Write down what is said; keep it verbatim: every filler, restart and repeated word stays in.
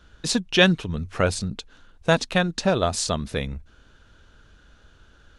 Is a gentleman present that can tell us something?